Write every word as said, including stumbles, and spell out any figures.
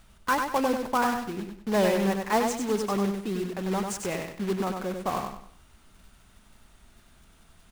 I followed quietly, knowing that as he was on the field and not scared, he would not go far.